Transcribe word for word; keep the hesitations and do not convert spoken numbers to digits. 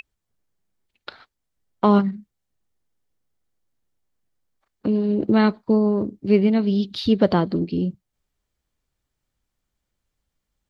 और अम, मैं आपको विद इन अ वीक ही बता दूंगी।